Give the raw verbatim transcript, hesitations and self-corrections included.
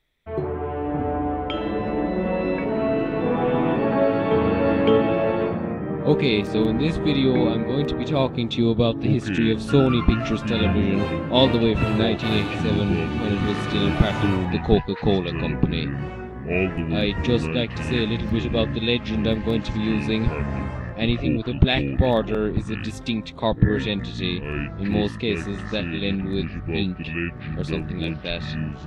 Okay, so in this video I'm going to be talking to you about the history of Sony Pictures Television all the way from nineteen eighty-seven when it was still part of the Coca-Cola company. I'd just like to say a little bit about the legend I'm going to be using. Anything with a black border is a distinct corporate entity. In most cases that will end with Inc or something like that.